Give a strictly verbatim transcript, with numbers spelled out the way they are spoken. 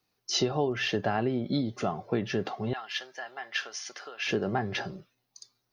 其后史达利亦转会至同样身在曼彻斯特市的曼城。